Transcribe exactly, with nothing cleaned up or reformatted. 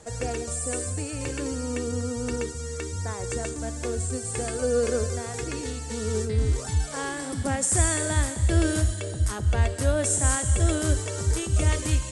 Gaya sembilu tajam menusuk seluruh nadiku. Apa salahku, apa dosaku